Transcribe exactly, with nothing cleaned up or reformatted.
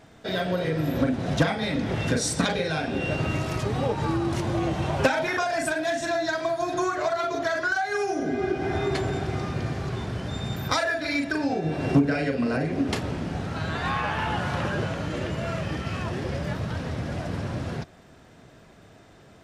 Yang boleh menjamin kestabilan. Tapi Barisan Nasional yang mengugut orang bukan Melayu. Adakah itu budaya Melayu?